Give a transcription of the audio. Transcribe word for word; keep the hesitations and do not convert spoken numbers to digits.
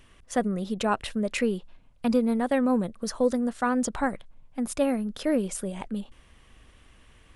Suddenly he dropped from the tree, and in another moment was holding the fronds apart and staring curiously at me.